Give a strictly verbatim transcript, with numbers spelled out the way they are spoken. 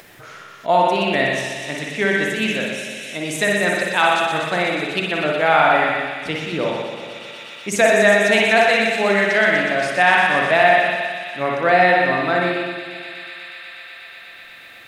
all demons and to cure diseases, and he sent them out to proclaim the kingdom of God and to heal. He said to them, "Take nothing for your journey, no staff, nor bag, nor bread, nor money,